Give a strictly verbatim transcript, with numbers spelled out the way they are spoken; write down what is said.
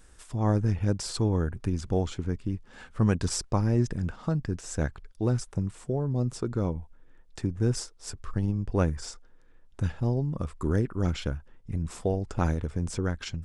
Far they had soared, these Bolsheviki, from a despised and hunted sect less than four months ago to this supreme place, the helm of great Russia in full tide of insurrection.